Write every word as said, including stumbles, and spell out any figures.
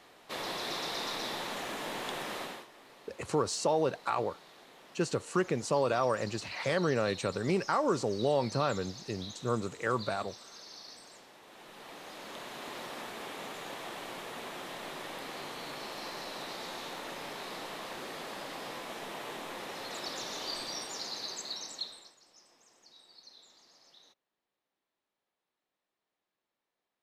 For a solid hour. Just a freaking solid hour and just hammering on each other. I mean, hour is a long time in, in terms of air battle.